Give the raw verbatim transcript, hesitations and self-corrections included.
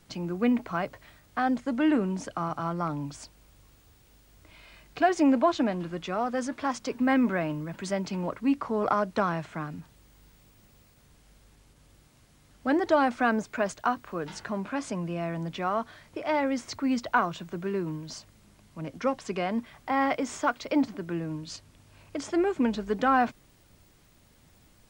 the windpipe, and the balloons are our lungs. Closing the bottom end of the jar, there's a plastic membrane representing what we call our diaphragm. When the diaphragm is pressed upwards, compressing the air in the jar, the air is squeezed out of the balloons. When it drops again, air is sucked into the balloons. It's the movement of the diaphragm